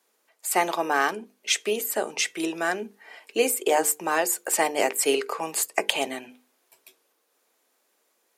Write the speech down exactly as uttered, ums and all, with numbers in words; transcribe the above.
Sein Roman "Spießer und Spielmann" ließ erstmals seine Erzählkunst erkennen.